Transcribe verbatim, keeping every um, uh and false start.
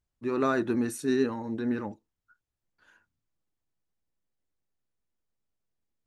Viola et de Messi en deux mille onze.